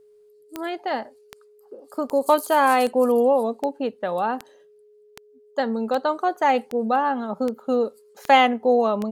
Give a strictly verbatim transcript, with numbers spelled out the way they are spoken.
ไม่แต่ คือกูเข้าใจ กูรู้อะว่ากูผิด แต่ว่า แต่มึงก็ต้องเข้าใจกูบ้างอะ คือ คือแฟนกูอะ มึง